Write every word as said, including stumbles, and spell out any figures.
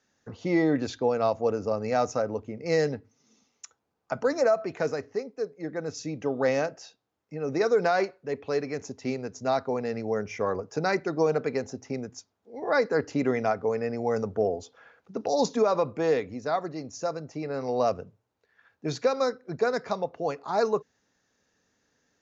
here, just going off what is on the outside looking in. I bring it up because I think that you're going to see Durant. You know, the other night they played against a team that's not going anywhere in Charlotte. Tonight they're going up against a team that's right there teetering, not going anywhere in the Bulls. But the Bulls do have a big. He's averaging seventeen and eleven. There's going to come a point. I look